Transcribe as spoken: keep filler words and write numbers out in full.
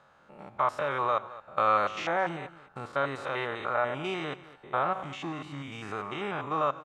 поставила э, чай, стали стояли хранили, и она включилась телевизор. Время было